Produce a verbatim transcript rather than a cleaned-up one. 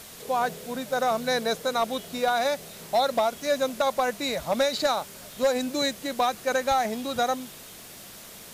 को आज पूरी तरह हमने नेस्तनाबूद किया है। और भारतीय जनता पार्टी हमेशा जो हिंदू हित की बात करेगा, हिंदू धर्म